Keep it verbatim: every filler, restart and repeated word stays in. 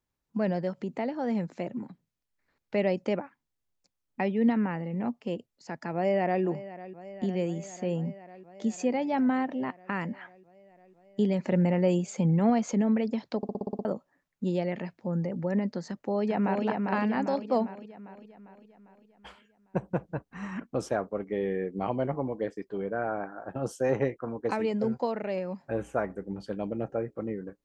Bueno, de hospitales o de enfermos, pero ahí te va. Hay una madre, ¿no? Que se acaba de dar a luz y le dicen, quisiera llamarla Ana. Y la enfermera le dice, no, ese nombre ya está ocupado. Y ella le responde, bueno, entonces puedo llamarla Ana dos dos. O sea, porque más o menos como que si estuviera, no sé, como que si... Abriendo un correo. Exacto, como si el nombre no está disponible.